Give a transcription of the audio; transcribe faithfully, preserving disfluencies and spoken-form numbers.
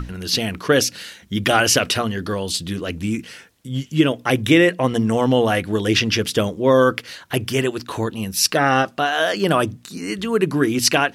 in the sand. Chris, you got to stop telling your girls to do like the – you, you know, I get it on the normal like relationships don't work. I get it with Courtney and Scott. But, uh, you know, I to a degree. Scott